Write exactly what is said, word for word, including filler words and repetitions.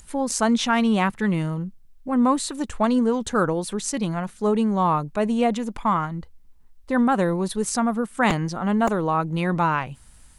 fateful sunshiny afternoon, when most of the twenty little turtles were sitting on a floating log by the edge of the pond. Their mother was with some of her friends on another log nearby.